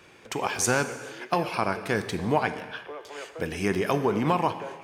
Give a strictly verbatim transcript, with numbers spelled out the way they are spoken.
أحزاب أو حركات معينة، بل هي لأول مرة